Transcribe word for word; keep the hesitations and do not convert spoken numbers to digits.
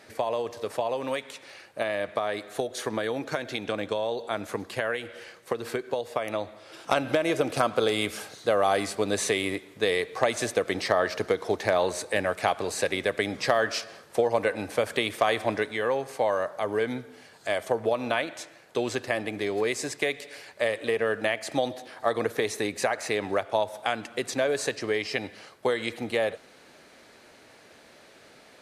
followed the following week uh, by folks from my own county in Donegal and from Kerry for the football final. And many of them can't believe their eyes when they see the prices they're being charged to book hotels in our capital city. They're being charged four hundred fifty, five hundred euro for a room uh, for one night. Those attending the Oasis gig uh, later next month are going to face the exact same rip-off. And it's now a situation where you can get